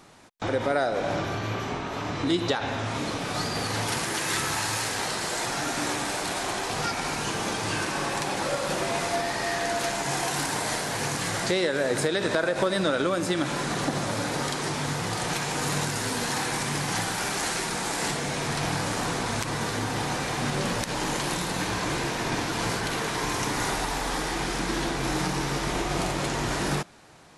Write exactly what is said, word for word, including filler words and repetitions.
Preparado. Listo. Ya. Sí, excelente, está respondiendo la luz encima.